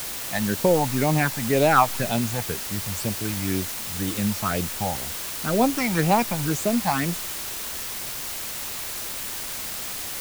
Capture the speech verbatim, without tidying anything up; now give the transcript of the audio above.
And you're told you don't have to get out to unzip it. You can simply use the inside pull. Now, one thing that happens is sometimes